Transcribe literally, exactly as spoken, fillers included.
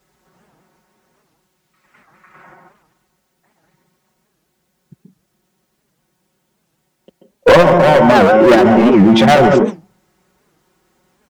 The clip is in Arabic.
اه اه ما يعني مش عارف.